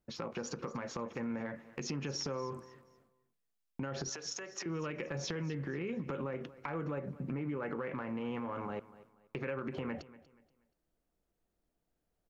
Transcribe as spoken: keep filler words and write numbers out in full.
myself just to put myself in there. It seemed just so narcissistic to like a certain degree, but like I would like maybe like write my name on like if it ever became a